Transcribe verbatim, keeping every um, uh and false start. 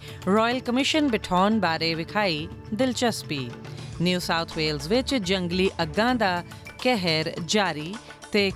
Royal commission ਬਿਠਾਉਣ ਬਾਰੇ ਵਿਖਾਈ ਦਿਲਚਸਪੀ। ਨਿਊ ਸਾਊਥ ਵੇਲਜ਼ ਵਿੱਚ ਜੰਗਲੀ ਅੱਗਾਂ ਦਾ ਕਹਿਰ ਜਾਰੀ ਤੇ